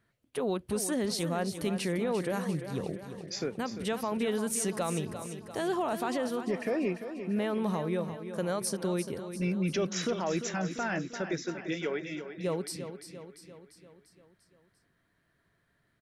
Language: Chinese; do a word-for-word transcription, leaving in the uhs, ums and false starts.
就我不是很喜欢 tincture， 因为我觉得它很油，是那比较方便就是吃 gummy， 但是后来发现说也可以，没有那么好用，可能要吃多一点。你你就吃好一餐饭，特别是里边有一点油脂。